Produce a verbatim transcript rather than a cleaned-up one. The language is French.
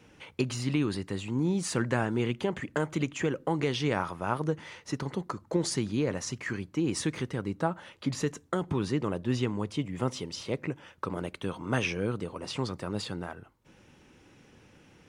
Exilé aux États-Unis, soldat américain puis intellectuel engagé à Harvard, c'est en tant que conseiller à la sécurité et secrétaire d'État qu'il s'est imposé dans la deuxième moitié du vingtième siècle comme un acteur majeur des relations internationales.